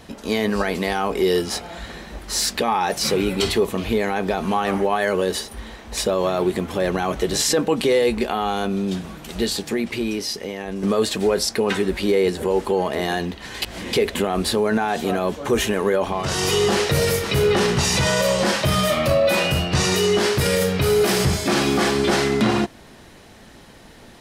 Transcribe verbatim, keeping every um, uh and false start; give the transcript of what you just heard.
In right now is Scott's, so you can get to it from here. I've got mine wireless, so uh, we can play around with it. It's a simple gig, um, just a three-piece, and most of what's going through the P A is vocal and kick drum, so we're not, you know, pushing it real hard.